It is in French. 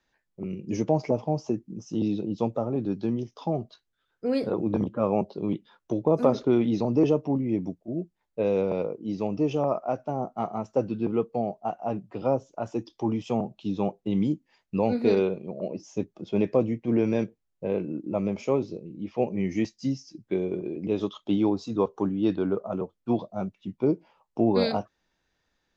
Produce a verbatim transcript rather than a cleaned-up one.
Hum, Je pense que la France, c'est- c'est- ils ils ont parlé de deux mille trente Oui. euh, ou deux mille quarante, oui. Pourquoi? Parce Mm. qu'ils ont déjà pollué beaucoup. Euh, ils ont déjà atteint un, un stade de développement à- à- grâce à cette pollution qu'ils ont émise. Donc, Mhm. euh, on- c'est- ce n'est pas du tout le même, euh, la même chose. Ils font une justice que les autres pays aussi doivent polluer de le- à leur tour un petit peu pour euh, Mm.